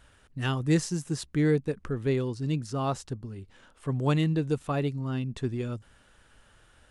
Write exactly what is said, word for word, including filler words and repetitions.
Now this is the spirit that prevails inexhaustibly from one end of the fighting line to the other.